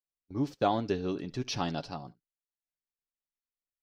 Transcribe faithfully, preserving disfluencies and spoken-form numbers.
Move down the hill into Chinatown.